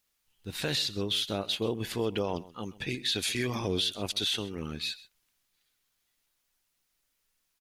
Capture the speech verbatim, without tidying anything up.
The festival starts well before dawn and peaks a few hours after sunrise.